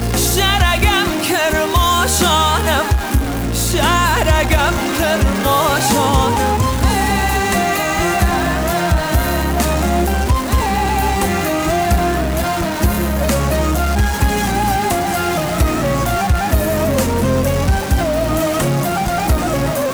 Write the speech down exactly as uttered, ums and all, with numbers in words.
شرقم کرماشانم شرقم کرماشانم